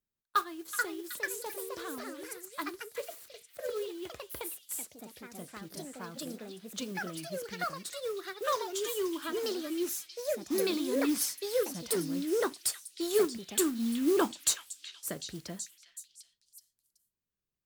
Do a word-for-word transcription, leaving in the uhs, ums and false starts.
I've saved seven pounds and fifty-three pence, said Peter, Peter proudly, jingling his pea bank. How much do you have? Millions. Millions, you do not. You do not, said Peter.